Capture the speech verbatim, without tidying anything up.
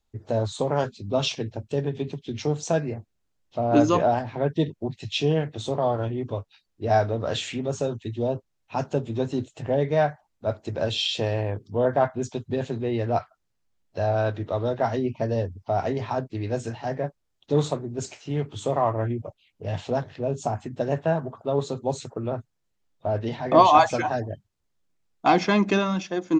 انت سرعه النشر، انت بتعمل فيديو بتنشره في ثانيه، بالظبط. فبيبقى الحاجات دي وبتتشير بسرعه رهيبه. يعني ما بقاش فيه مثلا فيديوهات، حتى الفيديوهات اللي بتتراجع ما بتبقاش آه، مراجعه بنسبه مية في المية، لا، ده بيبقى مراجع اي كلام، فاي حد بينزل حاجه بتوصل للناس كتير بسرعه رهيبه. يعني خلال خلال ساعتين ثلاثه ممكن توصل مصر كلها، فدي حاجه مش اه احسن عشان حاجه. عشان كده انا شايف ان